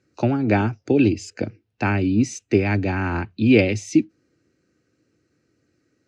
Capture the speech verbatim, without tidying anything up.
com H, Polesca. Thais, T H A I S,